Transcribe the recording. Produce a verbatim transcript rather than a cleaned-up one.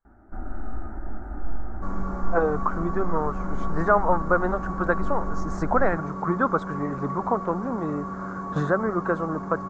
Euh, Cluedo, non. je- je- déjà, en- bah, maintenant que tu me poses la question, c'est c'est quoi les règles du Cluedo? Parce que je l'ai je l'ai beaucoup entendu, mais j'ai jamais eu l'occasion de le pratiquer.